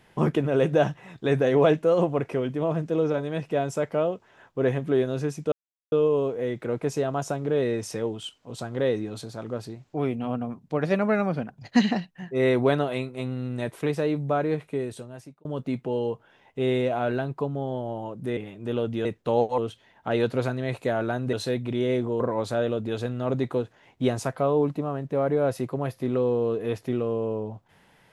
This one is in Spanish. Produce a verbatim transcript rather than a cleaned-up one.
O que no les da, les da igual todo, porque últimamente los animes que han sacado, por ejemplo, yo no sé si todo, eh, creo que se llama Sangre de Zeus o Sangre de Dioses, algo así. Uy, no, no, por ese nombre no me suena. Eh, bueno, en, en Netflix hay varios que son así como tipo, eh, hablan como de, de los dioses todos. Hay otros animes que hablan de dioses griegos, o sea, de los dioses nórdicos, y han sacado últimamente varios así como estilo, estilo.